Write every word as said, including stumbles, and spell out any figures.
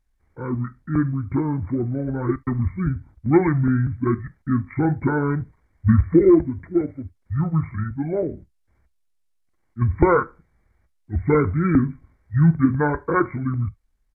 uh, in return for a loan I have received really means that it's sometime before the twelfth of you received the loan. In fact, the fact is, you did not actually